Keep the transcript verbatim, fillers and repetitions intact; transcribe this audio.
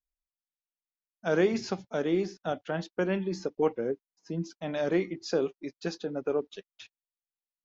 Arrays of arrays are transparently supported, since an array itself is just another object.